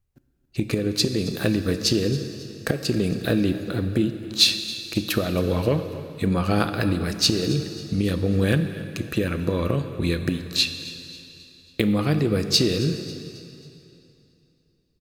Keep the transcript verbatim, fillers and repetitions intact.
kiketo ciling alip acel ka ciling alip abic kicwalo woko i mwaka alip acel mia abongwen ki pyera aboro wiye abic. I mwaka alip acel